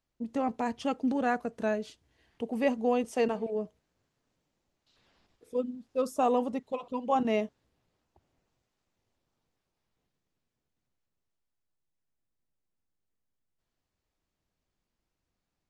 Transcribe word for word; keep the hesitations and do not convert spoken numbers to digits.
E tem uma parte já com buraco atrás. Tô com vergonha de sair na rua. Se for no seu salão, vou ter que colocar um boné.